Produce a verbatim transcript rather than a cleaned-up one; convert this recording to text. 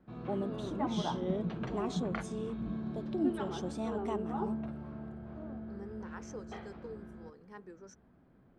我们平时拿手机的动作，首先要干嘛呢？我们拿手机的动作，你看，比如说